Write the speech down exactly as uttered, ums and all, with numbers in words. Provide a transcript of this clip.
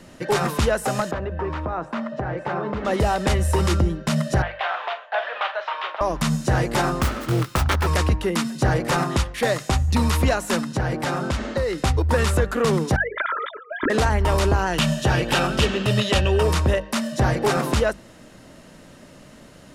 Obifia sama than the breakfast. Jaika, when you my ya men say me ding. Jaika, every matter she can talk. Jaika, Africa kicking. Jaika, she do fear some. Jaika, hey, open secret. The line ya lie. Jaika, give me me ya no pet. Jaika, obifia.